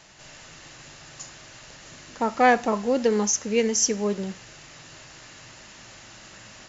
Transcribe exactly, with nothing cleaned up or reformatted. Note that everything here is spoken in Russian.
какая погода в москве на сегодня